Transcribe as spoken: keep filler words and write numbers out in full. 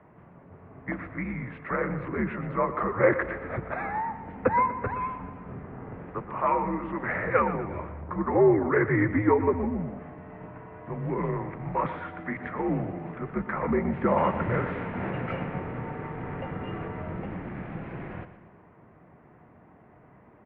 If these translations are correct, the powers of hell could already be on the move. The world must be told of the coming darkness.